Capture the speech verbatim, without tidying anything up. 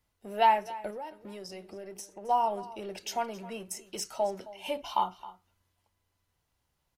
That rap music with its loud electronic beats is called hip hop.